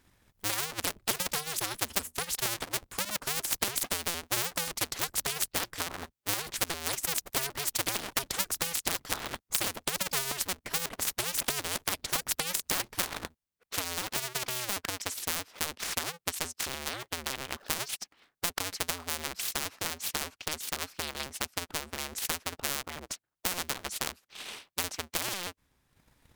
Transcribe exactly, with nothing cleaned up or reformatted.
Now get ten dollars off of your first month with promo code SpaceBaby or go to Talkspace dot com. Match with a licensed therapist today at Talkspace dot com. Save eighty dollars with code SpaceBaby at Talkspace dot com. Hello everybody, welcome to Self-Help Show. This is Gina, and I'm your host. Welcome to the home of self-love, self-care, self-healing, self-improvement, self-empowerment, all about the self. And today,